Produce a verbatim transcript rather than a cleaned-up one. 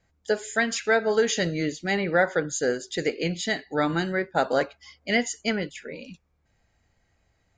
The French Revolution used many references to the ancient Roman Republic in its imagery.